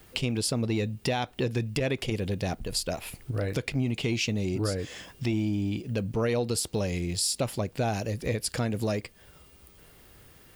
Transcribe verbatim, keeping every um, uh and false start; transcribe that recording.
came to some of the adapt, the dedicated adaptive stuff, right? The communication aids, right? The the braille displays, stuff like that. It, it's kind of like